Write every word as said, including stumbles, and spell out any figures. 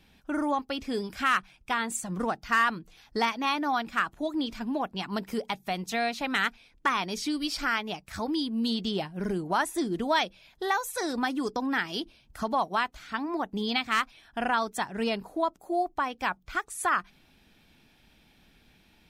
รวมไปถึงค่ะการสำรวจถ้ำและแน่นอนค่ะพวกนี้ทั้งหมดเนี่ยมันคือแอดเวนเจอร์ใช่ไหมแต่ในชื่อวิชาเนี่ยเขามีมีเดียหรือว่าสื่อด้วยแล้วสื่อมาอยู่ตรงไหนเขาบอกว่าทั้งหมดนี้นะคะเราจะเรียนควบคู่ไปกับทักษะ